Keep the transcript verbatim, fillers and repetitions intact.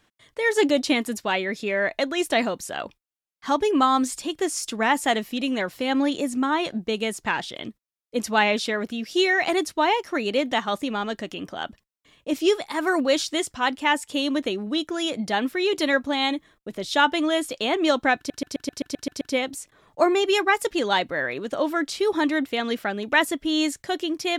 There's a good chance it's why you're here, at least I hope so. Helping moms take the stress out of feeding their family is my biggest passion. It's why I share with you here, and it's why I created the Healthy Mama Cooking Club. If you've ever wished this podcast came with a weekly done-for-you dinner plan with a shopping list and meal prep t- t- t- t- t- tips, or maybe a recipe library with over two hundred family-friendly recipes, cooking tips,